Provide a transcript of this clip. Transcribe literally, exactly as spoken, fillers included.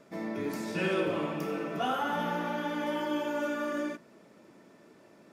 It's still on the line.